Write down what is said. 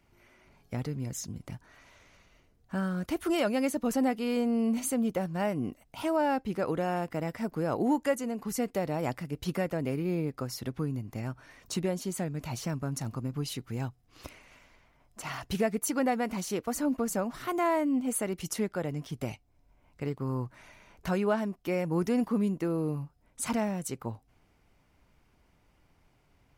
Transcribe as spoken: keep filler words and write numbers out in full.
여름이었습니다. 어, 태풍의 영향에서 벗어나긴 했습니다만 해와 비가 오락가락하고요. 오후까지는 곳에 따라 약하게 비가 더 내릴 것으로 보이는데요. 주변 시설물 다시 한번 점검해 보시고요. 자, 비가 그치고 나면 다시 뽀송뽀송 환한 햇살이 비출 거라는 기대. 그리고 더위와 함께 모든 고민도 사라지고